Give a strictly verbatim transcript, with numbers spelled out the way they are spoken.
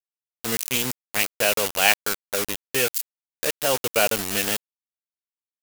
The machine cranked out a lacquer-coated disc that held about a minute